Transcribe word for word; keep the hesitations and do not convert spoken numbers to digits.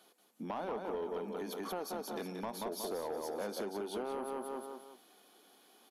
Myoglobin is present in muscle cells as a reserve